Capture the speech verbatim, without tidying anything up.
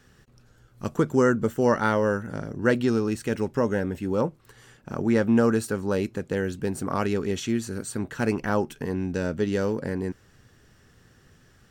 A quick word before our uh, regularly scheduled program, if you will. Uh, we have noticed of late that there has been some audio issues, uh, some cutting out in the video and in